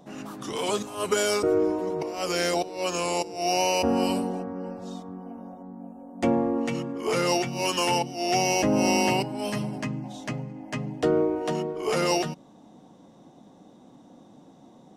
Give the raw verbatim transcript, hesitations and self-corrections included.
Cause my best they wanna walk. They wanna walk. They wanna